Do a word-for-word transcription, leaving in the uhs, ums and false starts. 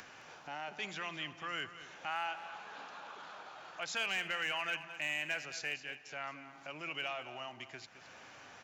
Uh, things are on the improve. Uh, I certainly am very honoured, and as I said, it's um, a little bit overwhelmed because